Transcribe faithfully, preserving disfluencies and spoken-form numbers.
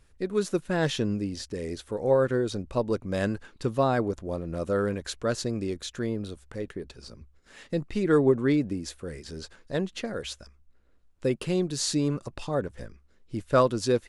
It was the fashion these days for orators and public men to vie with one another in expressing the extremes of patriotism, and Peter would read these phrases and cherish them. They came to seem a part of him. He felt as if